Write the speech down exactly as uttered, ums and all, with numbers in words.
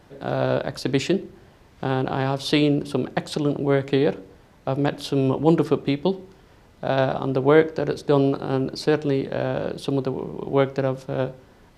uh, exhibition, and I have seen some excellent work here. I've met some wonderful people uh, on the work that it's done, and certainly uh, some of the work that I've uh,